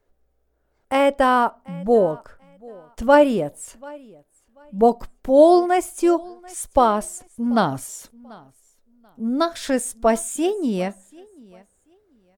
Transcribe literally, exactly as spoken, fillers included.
Это Бог, Творец. Бог полностью спас нас. Наше спасение